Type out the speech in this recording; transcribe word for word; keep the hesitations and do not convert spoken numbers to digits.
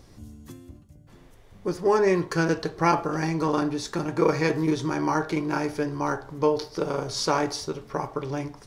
With one end cut at the proper angle, I'm just going to go ahead and use my marking knife and mark both uh, sides to the proper length.